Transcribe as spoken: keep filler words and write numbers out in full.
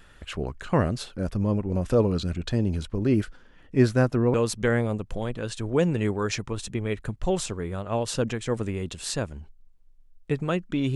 actual occurrence at the moment when Othello is entertaining his belief is that the those bearing on the point as to when the new worship was to be made compulsory on all subjects over the age of seven. It might be